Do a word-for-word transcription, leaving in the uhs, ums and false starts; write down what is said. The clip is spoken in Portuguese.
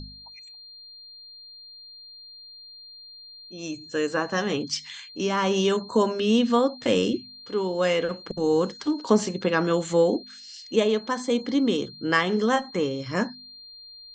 Isso, exatamente. E aí eu comi e voltei pro aeroporto, consegui pegar meu voo. E aí eu passei primeiro na Inglaterra,